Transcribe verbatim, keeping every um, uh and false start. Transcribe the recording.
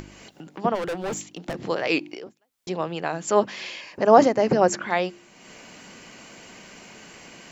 one of the most impactful, like it, it was life changing for me lah. So when I watched the entire film I was crying